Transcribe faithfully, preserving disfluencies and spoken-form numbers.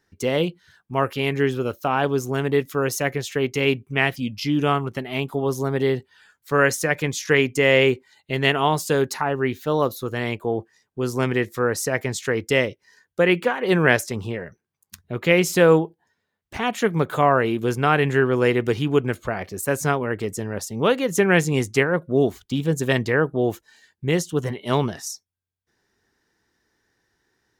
day. Mark Andrews with a thigh was limited for a second straight day. Matthew Judon with an ankle was limited for a second straight day. And then also Tyree Phillips with an ankle was limited for a second straight day. But it got interesting here. Okay, so Patrick Macari was not injury related, but he wouldn't have practiced. That's not where it gets interesting. What gets interesting is Derek Wolfe, defensive end Derek Wolfe, missed with an illness.